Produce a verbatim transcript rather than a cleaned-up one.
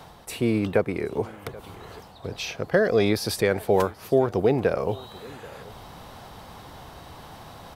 T W, which apparently used to stand for for the window.